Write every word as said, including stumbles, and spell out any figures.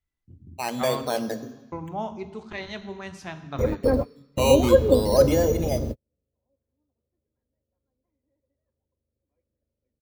Pandai-pandai. Olmo itu kayaknya pemain center ya. Oh gitu. Oh dia ini ya.